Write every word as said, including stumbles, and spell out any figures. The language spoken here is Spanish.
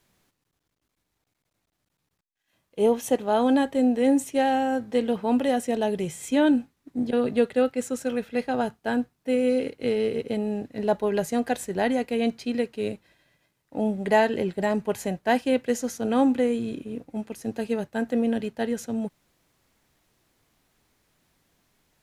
He observado una tendencia de los hombres hacia la agresión. Yo, yo creo que eso se refleja bastante eh, en, en la población carcelaria que hay en Chile, que un gran, el gran porcentaje de presos son hombres y un porcentaje bastante minoritario son mujeres.